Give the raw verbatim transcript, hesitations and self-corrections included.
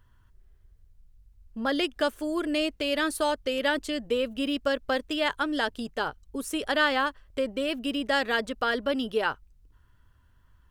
मलिक कफूर ने तेरां सौ तेरां च देवगिरी पर परतियै हमला कीता, उस्सी हराया ते देवगिरी दा राज्यपाल बनी गेआ।